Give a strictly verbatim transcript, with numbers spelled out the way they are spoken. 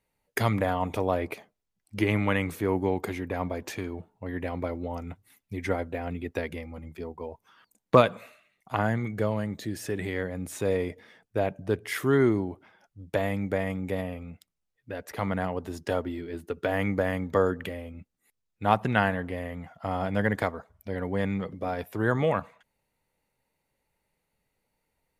come down to like game-winning field goal because you're down by two or you're down by one. You drive down, you get that game-winning field goal. But I'm going to sit here and say that the true bang, bang gang that's coming out with this W is the bang, bang bird gang, not the Niner gang. Uh, and they're going to cover. They're going to win by three or more.